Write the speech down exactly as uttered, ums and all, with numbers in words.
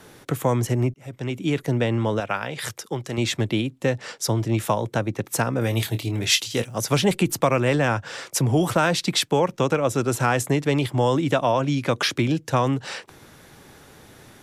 Performance hat, nicht, hat man nicht irgendwann mal erreicht und dann ist man dort, sondern ich fällt auch wieder zusammen, wenn ich nicht investiere. Also wahrscheinlich gibt es Parallelen auch zum Hochleistungssport, oder? Also das heisst nicht, wenn ich mal in der A-Liga gespielt habe,